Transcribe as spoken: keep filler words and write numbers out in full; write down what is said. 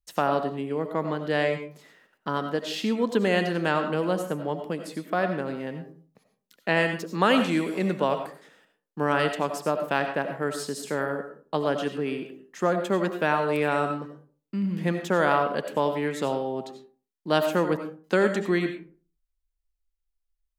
filed in New York on Monday, um, that she will demand an amount no less than one point two five million dollars. And mind you, in the book, Mariah talks about the fact that her sister allegedly drugged her with Valium, mm-hmm. pimped her out at twelve years old, left her with third-degree